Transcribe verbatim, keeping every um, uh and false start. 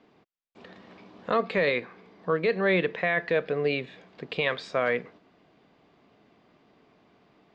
Okay, we're getting ready to pack up and leave the campsite.